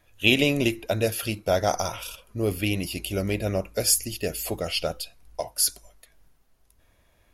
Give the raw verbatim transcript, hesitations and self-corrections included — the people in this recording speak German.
Rehling liegt an der Friedberger Ach, nur wenige Kilometer nordöstlich der Fuggerstadt Augsburg.